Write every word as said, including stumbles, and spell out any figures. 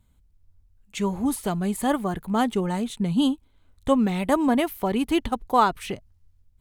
જો હું સમયસર વર્ગમાં જોડાઈશ નહીં તો મેડમ મને ફરીથી ઠપકો આપશે.